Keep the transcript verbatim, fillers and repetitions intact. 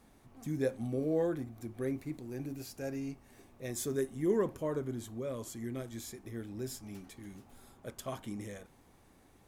do that more to, to bring people into the study, and so that you're a part of it as well, so you're not just sitting here listening to a talking head.